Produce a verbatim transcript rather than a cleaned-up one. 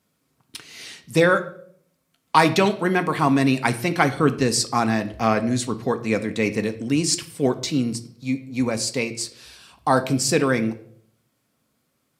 There, I don't remember how many. I think I heard this on a, a news report the other day that at least fourteen U S states are considering